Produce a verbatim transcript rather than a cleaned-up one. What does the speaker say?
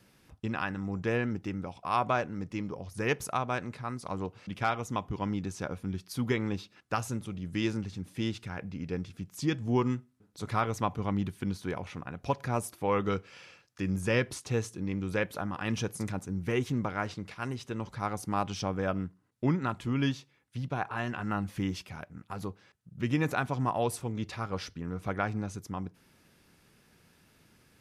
in einem Modell, mit dem wir auch arbeiten, mit dem du auch selbst arbeiten kannst. Also die Charisma-Pyramide ist ja öffentlich zugänglich. Das sind so die wesentlichen Fähigkeiten, die identifiziert wurden. Zur Charisma-Pyramide findest du ja auch schon eine Podcast-Folge, den Selbsttest, in dem du selbst einmal einschätzen kannst, in welchen Bereichen kann ich denn noch charismatischer werden. Und natürlich, wie bei allen anderen Fähigkeiten. Also wir gehen jetzt einfach mal aus vom Gitarre spielen. Wir vergleichen das jetzt mal mit